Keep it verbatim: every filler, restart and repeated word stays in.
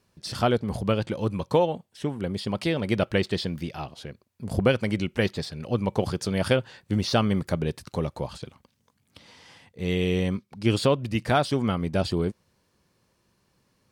צריכה להיות מחוברת לעוד מקור, שוב, למי שמכיר, נגיד הפלייסטיישן וי אר, שמחוברת נגיד לפלייסטיישן, עוד מקור חיצוני אחר, ומשם היא מקבלת את כל הכוח שלה. גרסאות בדיקה, שוב, מהמידע שהוא הביא,